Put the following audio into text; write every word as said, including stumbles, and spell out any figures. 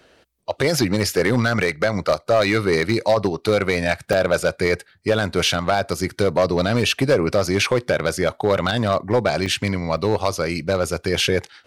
A pénzügyminisztérium nemrég bemutatta a jövő évi adótörvények tervezetét. Jelentősen változik több adó nem, és kiderült az is, hogy tervezi a kormány a globális minimumadó hazai bevezetését.